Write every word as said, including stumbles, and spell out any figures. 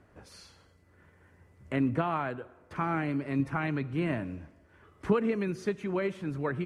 And God, time and time again, put him in situations where he